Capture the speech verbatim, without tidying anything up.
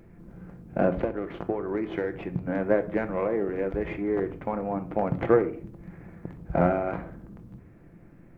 uh, Federal Support of Research in uh, that general area. This year it's twenty-one point three. Uh,